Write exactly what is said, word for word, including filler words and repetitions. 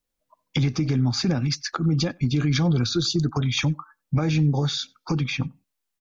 Il est également scénariste, comédien et dirigeant de la société de production Weigenbross Productions.